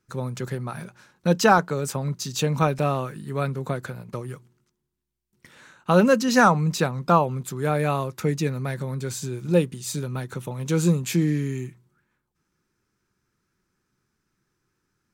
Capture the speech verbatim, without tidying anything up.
你就可以买了。那价格从几千块到一万多块可能都有。好的，那接下来我们讲到我们主要要推荐的麦克风就是类比式的麦克风，也就是你去